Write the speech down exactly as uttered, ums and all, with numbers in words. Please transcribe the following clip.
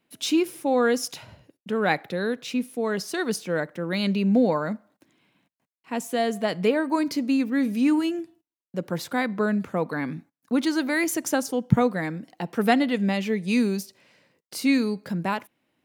Chief Forest Director, Chief Forest Service Director Randy Moore has says that they are going to be reviewing the Prescribed Burn Program, which is a very successful program, a preventative measure used to combat